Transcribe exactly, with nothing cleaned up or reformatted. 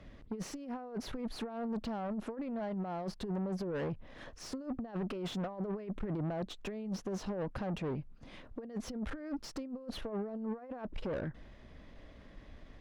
You see how it sweeps round the town, forty-nine miles to the Missouri. Sloop navigation all the way pretty much drains this whole country. When it's improved, steamboats will run right up here.